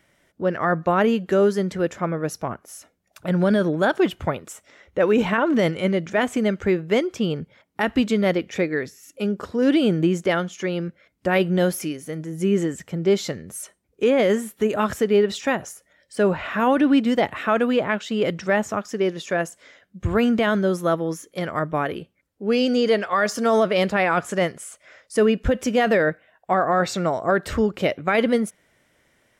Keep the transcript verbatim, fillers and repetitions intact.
when our body goes into a trauma response. And one of the leverage points that we have then in addressing and preventing epigenetic triggers, including these downstream diagnoses and diseases, conditions, is the oxidative stress. So how do we do that? How do we actually address oxidative stress, bring down those levels in our body? We need an arsenal of antioxidants. So we put together our arsenal, our toolkit, vitamins,